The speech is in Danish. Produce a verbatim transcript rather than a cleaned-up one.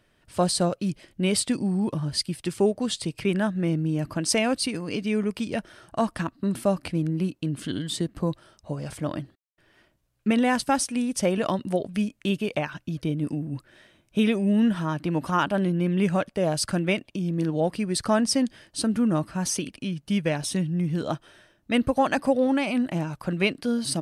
For så i næste uge at skifte fokus til kvinder med mere konservative ideologier og kampen for kvindelig indflydelse på højrefløjen. Men lad os først lige tale om, hvor vi ikke er i denne uge. Hele ugen har demokraterne nemlig holdt deres konvent i Milwaukee, Wisconsin, som du nok har set i diverse nyheder. Men på grund af coronaen er konventet, som